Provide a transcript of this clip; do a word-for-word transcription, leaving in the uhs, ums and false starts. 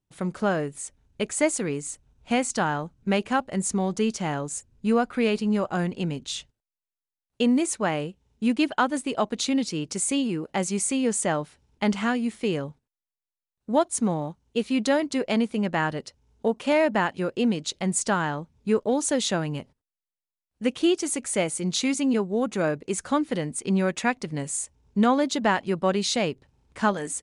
From clothes, accessories, hairstyle, makeup and small details, you are creating your own image. In this way, you give others the opportunity to see you as you see yourself and how you feel. What's more, if you don't do anything about it, or care about your image and style, you're also showing it. The key to success in choosing your wardrobe is confidence in your attractiveness, knowledge about your body shape, colors,